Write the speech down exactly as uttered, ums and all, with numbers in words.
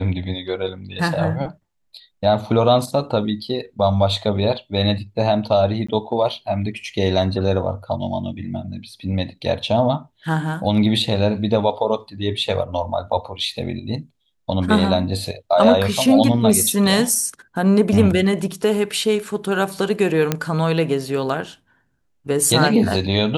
dibini görelim diye Hı şey hı. yapıyor. Yani Floransa tabii ki bambaşka bir yer. Venedik'te hem tarihi doku var hem de küçük eğlenceleri var. Kano mano bilmem ne biz bilmedik gerçi ama Hı hı. onun gibi şeyler. Bir de Vaporotti diye bir şey var. Normal vapur işte bildiğin. Onun Hı bir hı. eğlencesi Ama ayağı yok ama kışın onunla geçiliyor. gitmişsiniz. Hani ne bileyim, Hı. Venedik'te hep şey fotoğrafları görüyorum. Kanoyla geziyorlar Gene vesaire. geziliyordu